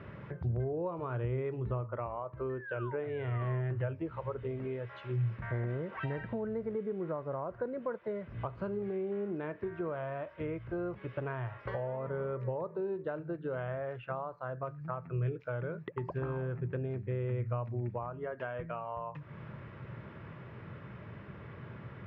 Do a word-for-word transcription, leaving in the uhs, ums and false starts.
वो हमारे मुज़ाकरात चल रहे हैं, जल्दी खबर देंगे। अच्छी है, नेट खोलने के लिए भी मुज़ाकरात करने पड़ते हैं। असल में नेट जो है एक फितना है और बहुत जल्द जो है शाह साहिबा के साथ मिलकर इस फितने पे काबू पा लिया जाएगा।